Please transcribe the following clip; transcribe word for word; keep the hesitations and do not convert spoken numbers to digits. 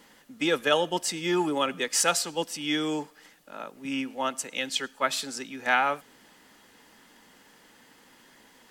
be available to you. We want to be accessible to you. Uh, we want to answer questions that you have.